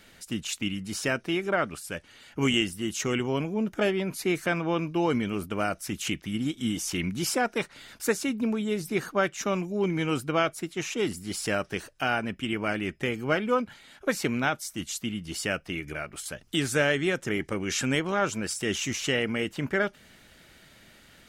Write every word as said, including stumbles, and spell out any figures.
четыре десятых градуса. В уезде Чольвонгун провинции Ханвондо минус двадцать четыре и семь десятых, в соседнем уезде Хвачонгун минус двадцать шесть десятых, а на перевале Тэгвален восемнадцать и четыре десятых градуса. Из-за ветра и повышенной влажности ощущаемая температура